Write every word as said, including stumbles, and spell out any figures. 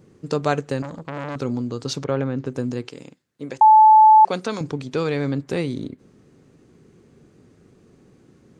punto aparte, ¿no? Otro mundo. Entonces probablemente tendré que investigar. Cuéntame un poquito brevemente y